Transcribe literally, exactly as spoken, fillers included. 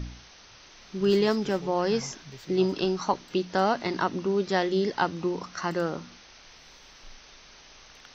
William Jervois, Lim Eng Hock Peter, and Abdul Jalil Abdul Kader.